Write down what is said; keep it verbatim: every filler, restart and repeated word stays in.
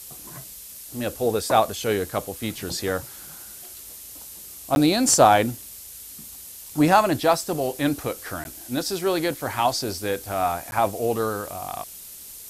Let me pull this out to show you a couple features here. On the inside, we have an adjustable input current, and this is really good for houses that uh, have older uh,